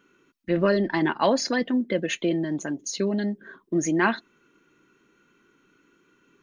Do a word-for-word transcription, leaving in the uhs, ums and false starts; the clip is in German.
Wir wollen eine Ausweitung der bestehenden Sanktionen, um sie nach